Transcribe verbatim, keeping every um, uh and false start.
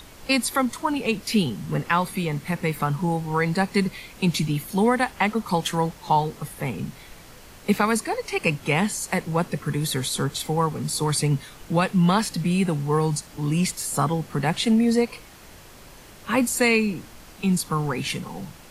It's from twenty eighteen, when Alfie and Pepe Fanjul were inducted into the Florida Agricultural Hall of Fame. If I was going to take a guess at what the producer searched for when sourcing what must be the world's least subtle production music, I'd say inspirational.